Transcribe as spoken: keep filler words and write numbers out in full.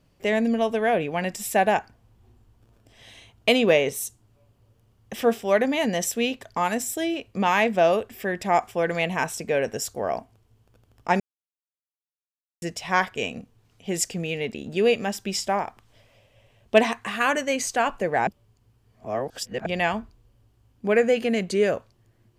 They're in the middle of the road. He wanted to set up. Anyways, for Florida Man this week, honestly, my vote for top Florida Man has to go to the squirrel. I'm attacking his community. U eight must be stopped. But h- how do they stop the rabbit? You know? What are they going to do?